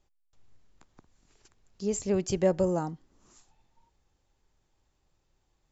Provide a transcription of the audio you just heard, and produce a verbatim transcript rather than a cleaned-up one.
если у тебя была